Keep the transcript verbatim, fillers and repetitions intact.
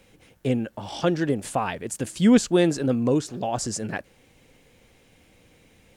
in one hundred five. It's the fewest wins and the most losses in that.